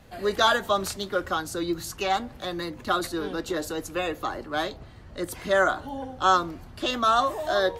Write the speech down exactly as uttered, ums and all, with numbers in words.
We got it from SneakerCon, so you scan and it tells you legit, so it's verified, right? It's Para. Um, came out uh,